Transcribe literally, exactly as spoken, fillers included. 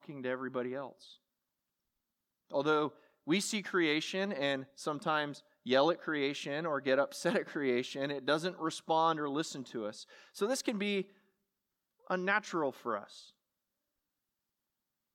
to everybody else. Although we see creation and sometimes yell at creation or get upset at creation, it doesn't respond or listen to us. So this can be unnatural for us.